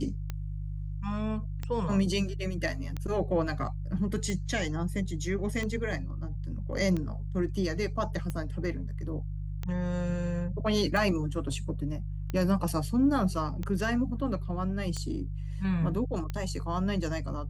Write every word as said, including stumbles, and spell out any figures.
うーん、そうなんだ。みじん切りみたいなやつを、こうなんか、ほんとちっちゃい何センチ、じゅうごセンチぐらいの、なんていうの、こう円のトルティーヤでパッて挟んで食べるんだけど、へえ。そこにライムをちょっと絞ってね。いや、なんかさ、そんなんさ、具材もほとんど変わんないし、まあ、うん。どこも大して変わんないんじゃないかなと